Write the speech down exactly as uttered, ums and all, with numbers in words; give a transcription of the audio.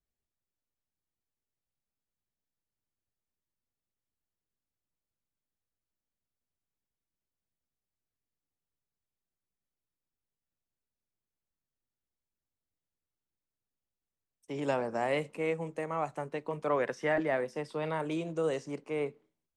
Sí, la verdad es que es un tema bastante controversial y a veces suena lindo decir que